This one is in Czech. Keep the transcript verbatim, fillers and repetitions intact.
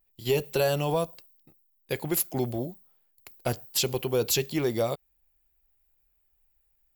je trénovat jakoby v klubu, a třeba to bude třetí liga,